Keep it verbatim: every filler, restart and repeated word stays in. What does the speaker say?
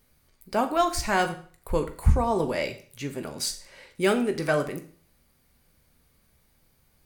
Dog whelks have, quote, crawl-away juveniles, young that develop in